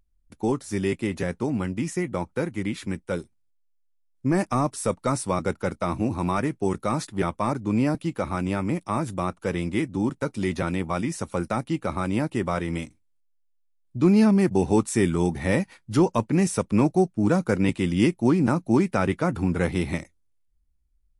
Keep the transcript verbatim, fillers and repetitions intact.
Coat जिले के जैतो मंडी से डॉक्टर गिरीश मित्तल। मैं आप सबका स्वागत करता हूं हमारे पॉडकास्ट व्यापार दुनिया की कहानियां में। आज बात करेंगे दूर तक ले जाने वाली सफलता की कहानियां के बारे में। दुनिया में बहुत से लोग हैं जो अपने सपनों को पूरा करने के लिए कोई ना कोई तरीका ढूंढ रहे हैं।